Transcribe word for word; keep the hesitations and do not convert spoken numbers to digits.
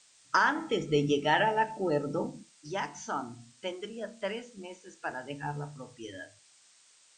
Antes de llegar al acuerdo, Jackson tendría tres meses para dejar la propiedad.